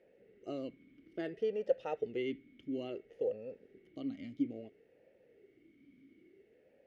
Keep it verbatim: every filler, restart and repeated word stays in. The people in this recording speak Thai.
เอ่อแฟนพี่นี่จะพาผมไปทัวร์สวนตอนไหนอะกี่โมงอะ